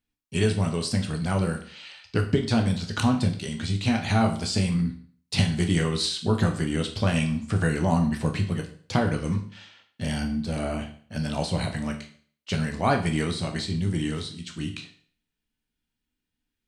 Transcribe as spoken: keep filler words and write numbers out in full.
it is one of those things where now they're they're big time into the content game, because you can't have the same ten videos, workout videos playing for very long before people get tired of them. And uh, and then also having like generate live videos, obviously new videos each week.